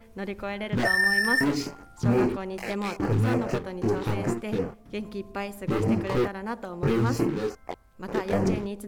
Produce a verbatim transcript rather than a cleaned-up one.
乗り越えれると思います。小学校に行ってもたくさんのことに挑戦して元気いっぱい過ごしてくれたらなと思います。また幼稚園にいつ